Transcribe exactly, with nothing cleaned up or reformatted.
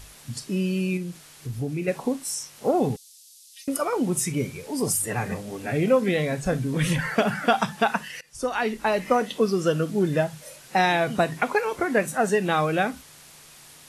ivumile Kutz. Oh. Ngicabanga ukuthi ke uzozela nokudla. You know mina ngathanda ukudla. So I I thought uzoza nokudla. Uh but akhona ama products aze nawo la.